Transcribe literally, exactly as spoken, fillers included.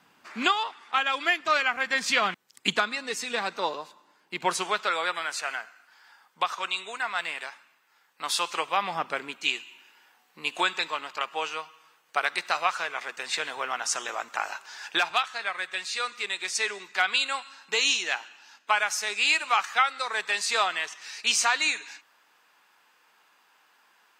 No al aumento de la retención. Y también decirles a todos, y por supuesto al Gobierno Nacional, bajo ninguna manera nosotros vamos a permitir, ni cuenten con nuestro apoyo, para que estas bajas de las retenciones vuelvan a ser levantadas. Las bajas de la retención tienen que ser un camino de ida para seguir bajando retenciones y salir